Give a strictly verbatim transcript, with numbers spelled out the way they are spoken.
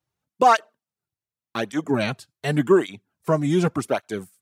But I do grant and agree, from a user perspective,